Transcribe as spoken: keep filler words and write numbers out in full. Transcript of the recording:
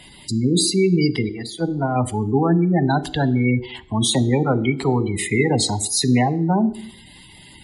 Nosy ny délégation voalohany hanatitra ny Monseigneur Luc Oliveira Zavy Tsimialina